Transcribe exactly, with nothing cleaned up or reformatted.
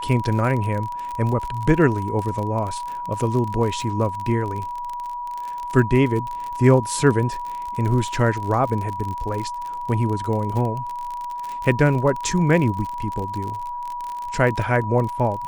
came to Nottingham and wept bitterly over the loss of the little boy she loved dearly. For David, the old servant in whose charge Robin had been placed when he was going home, had done what too many weak people do, tried to hide one fault